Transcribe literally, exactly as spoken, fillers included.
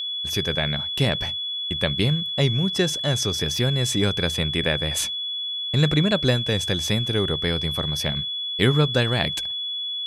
Ciudadano, C E P, y también hay muchas asociaciones y otras entidades. En la primera planta está el Centro Europeo de Información, Europe Direct.